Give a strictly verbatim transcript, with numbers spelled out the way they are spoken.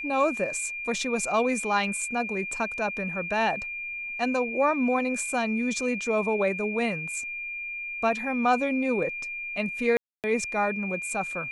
know this, for she was always lying snugly tucked up in her bed, and the warm morning sun usually drove away the winds. But her mother knew it, and feared Mary's garden would suffer.